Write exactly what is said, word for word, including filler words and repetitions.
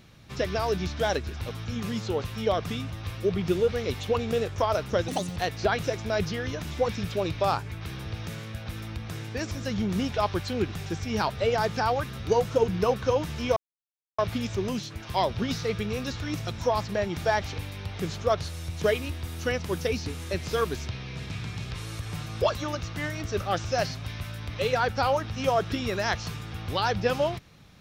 Technology strategist of eResource E R P, will be delivering a twenty minute product presentation at GITEX Nigeria twenty twenty-five. This is a unique opportunity to see how A I-powered, low-code, no-code E R P solutions are reshaping industries across manufacturing, construction, trading, transportation, and services. What you'll experience in our session: A I-powered E R P in action, live demo,